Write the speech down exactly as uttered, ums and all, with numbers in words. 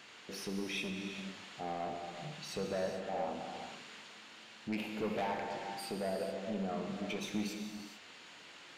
solution uh, so that um, we could go back to, so that, you know, we just recently